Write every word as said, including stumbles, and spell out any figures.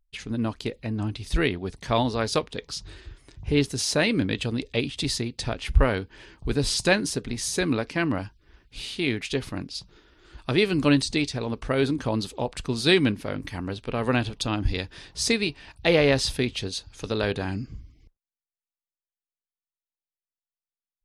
from the Nokia N ninety-three with Carl Zeiss optics. Here's the same image on the H T C Touch Pro with ostensibly similar camera. Huge difference. I've even gone into detail on the pros and cons of optical zoom in phone cameras, but I've run out of time here. See the A A S features for the lowdown.